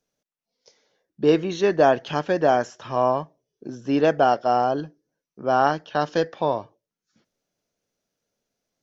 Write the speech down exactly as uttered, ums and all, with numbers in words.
به ویژه در کف دستها، زیر بغل و کف پا